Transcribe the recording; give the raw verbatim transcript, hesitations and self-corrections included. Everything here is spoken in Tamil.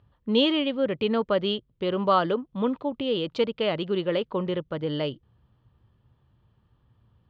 நீரிழிவு ரெட்டினோபதி பெரும்பாலும் முன்கூட்டிய எச்சரிக்கை அறிகுறிகளைக் கொண்டிருப்பதில்லை.